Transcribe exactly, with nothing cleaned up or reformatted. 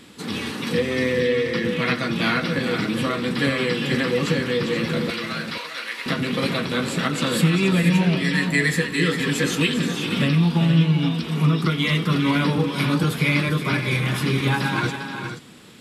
Eh, para cantar, eh, no solamente tiene voces de, de cantar, también puede cantar salsa. De sí, salsa. venimos. Tiene, tiene sentido, tiene ese swing. Venimos con unos proyectos nuevos en otros géneros para que así ya la.